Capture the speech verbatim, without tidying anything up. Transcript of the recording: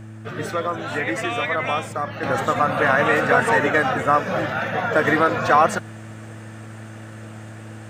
इस वक्त हम जेडीसी ज़फराबाद साहब के दस्तरखान पे आए हुए हैं, जहाँ शहरी का इंतज़ाम तकरीबन चार से